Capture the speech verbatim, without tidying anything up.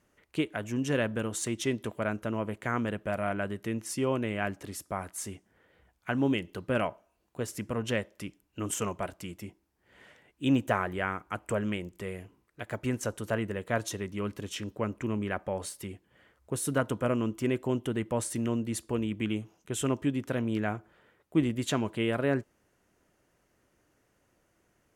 che aggiungerebbero seicentoquarantanove camere per la detenzione e altri spazi. Al momento però questi progetti non sono partiti. In Italia attualmente la capienza totale delle carceri è di oltre cinquantunomila posti. Questo dato però non tiene conto dei posti non disponibili, che sono più di tremila, quindi diciamo che in realtà